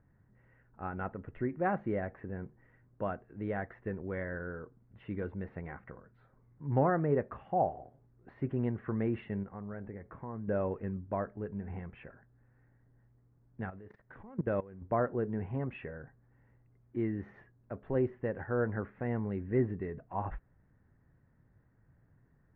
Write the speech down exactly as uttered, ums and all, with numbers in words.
Uh, not the Patrick Vassy accident, but the accident where she goes missing afterwards. Maura made a call seeking information on renting a condo in Bartlett, New Hampshire. Now, this condo in Bartlett, New Hampshire is a place that her and her family visited often.